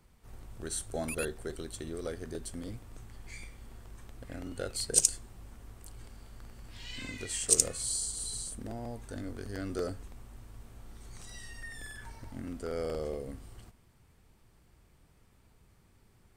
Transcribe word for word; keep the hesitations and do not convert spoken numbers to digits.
respond very quickly to you like he did to me. And that's it. Let me just show you a small thing over here in the in the